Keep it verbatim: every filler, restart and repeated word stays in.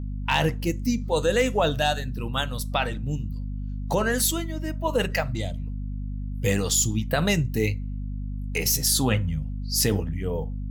arquetipo de la igualdad entre humanos para el mundo, con el sueño de poder cambiarlo. Pero súbitamente, ese sueño se volvió